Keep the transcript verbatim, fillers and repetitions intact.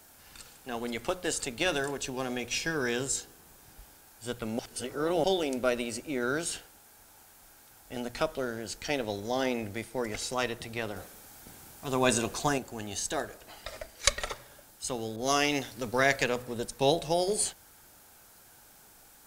Now when you put this together, what you want to make sure is, is that the you're pulling by these ears, and the coupler is kind of aligned before you slide it together. Otherwise it'll clank when you start it. So we'll line the bracket up with its bolt holes.